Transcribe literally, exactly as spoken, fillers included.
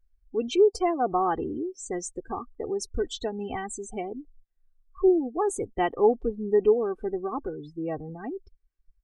"Would you tell a body," says the cock that was perched on the ass's head, "who was it that opened the door for the robbers the other night?"